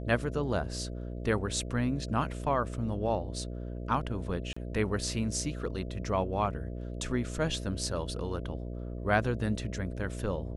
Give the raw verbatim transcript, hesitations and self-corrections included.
Nevertheless, there were springs not far from the walls, out of which they were seen secretly to draw water, to refresh themselves a little, rather than to drink their fill.